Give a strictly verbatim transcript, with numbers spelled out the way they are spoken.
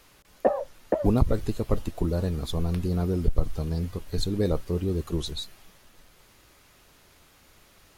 Una práctica particular en la zona andina del departamento es el velatorio de cruces.